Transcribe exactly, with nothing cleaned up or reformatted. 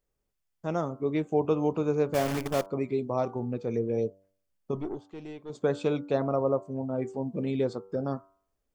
है ना, क्योंकि फोटोज वोटो जैसे फैमिली के साथ कभी कहीं बाहर घूमने चले गए, तो भी उसके लिए कोई स्पेशल कैमरा वाला फोन आईफोन तो नहीं ले सकते ना।